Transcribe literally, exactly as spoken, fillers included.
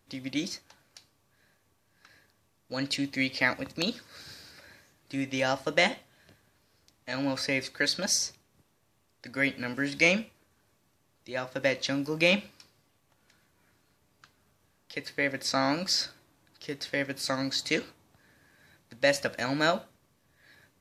D V Ds. One, two, three, count with me. Do the alphabet. Elmo Saves Christmas. The Great Numbers Game. The Alphabet Jungle Game. Kids' Favorite Songs. Kids' Favorite Songs two. The Best of Elmo.